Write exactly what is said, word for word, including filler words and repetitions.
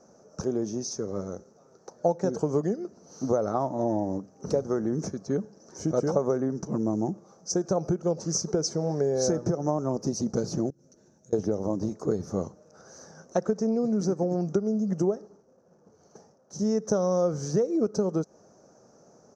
trilogie sur... Euh, en quatre le, volumes Voilà, en quatre volumes futurs. Futur. Pas trois volumes pour le moment. C'est un peu de l'anticipation, mais... C'est euh... purement de l'anticipation. Et je le revendique haut et fort. À côté de nous, nous avons Dominique Douet, qui est un vieil auteur de...